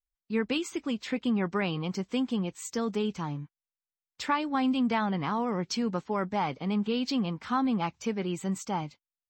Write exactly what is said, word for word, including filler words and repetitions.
You're basically tricking your brain into thinking it's still daytime. Try winding down an hour or two before bed and engaging in calming activities instead.